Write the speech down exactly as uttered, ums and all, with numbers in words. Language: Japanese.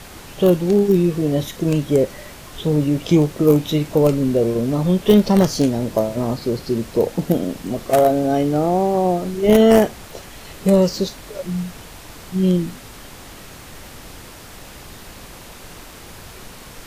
それはどういうふうな仕組みで、そういう記憶が移り変わるんだろうな。本当に魂なのかな、そうすると。わからないなぁ。ねえ。いや、そしたら、うん。